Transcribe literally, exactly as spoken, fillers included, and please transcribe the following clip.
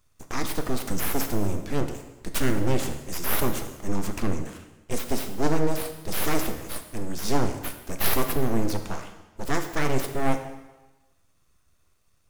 Obstacles consistently impending, determination is essential in overcoming them. It's this willingness, decisiveness, and resilience that sets Marines apart. Without fighting spirit,